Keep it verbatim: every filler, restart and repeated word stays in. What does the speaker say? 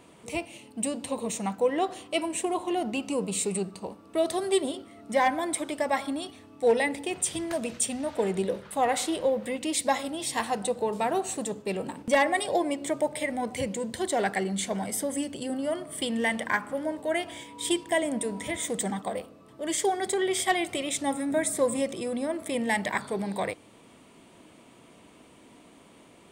যুদ্ধ ঘোষণা করল এবং শুরু হলো দ্বিতীয় বিশ্বযুদ্ধ। প্রথম দিনই জার্মান ঝটিকা বাহিনী পোল্যান্ডকে ছিন্ন বিচ্ছিন্ন করে দিল। ফরাসি ও ব্রিটিশ বাহিনী সাহায্য করবারও সুযোগ পেল না। জার্মানি ও মিত্রপক্ষের মধ্যে যুদ্ধ চলাকালীন সময় সোভিয়েত ইউনিয়ন ফিনল্যান্ড আক্রমণ করে শীতকালীন যুদ্ধের সূচনা করে। উনিশশো উনচল্লিশ সালের তিরিশ নভেম্বর সোভিয়েত ইউনিয়ন ফিনল্যান্ড আক্রমণ করে।